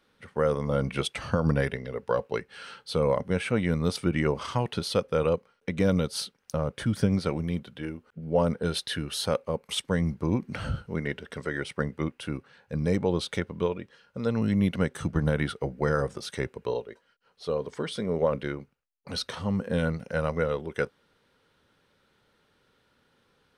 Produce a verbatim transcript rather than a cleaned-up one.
rather than just terminating it abruptly. So I'm going to show you in this video how to set that up. Again, it's uh, two things that we need to do. One is to set up Spring Boot. We need to configure Spring Boot to enable this capability, and then we need to make Kubernetes aware of this capability. So the first thing we want to do is come in, and I'm going to look at